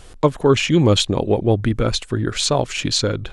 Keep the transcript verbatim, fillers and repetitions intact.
"Of course you must know what will be best for yourself," she said.